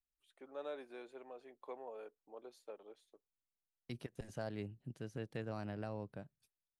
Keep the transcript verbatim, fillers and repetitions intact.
Es que una nariz debe ser más incómodo de molestar el resto. Y que te salen, entonces te van a la boca.